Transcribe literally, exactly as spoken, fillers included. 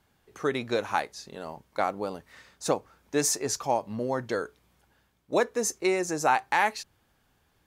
pretty good heights, you know, God willing. So this is called More Dirt. What this is, is I actually